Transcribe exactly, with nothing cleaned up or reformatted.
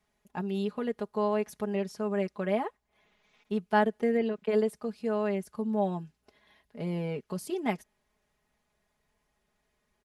A mi hijo le tocó exponer sobre Corea y parte de lo que él escogió es como eh, cocina